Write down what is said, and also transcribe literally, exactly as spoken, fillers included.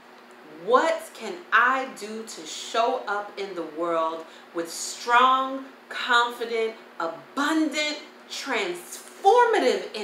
What can I do to show up in the world with strong, confident, abundant, transformative